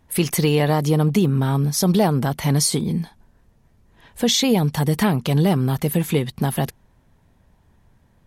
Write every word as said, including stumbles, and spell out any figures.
filtrerad genom dimman som bländat hennes syn. För sent hade tanken lämnat det förflutna för att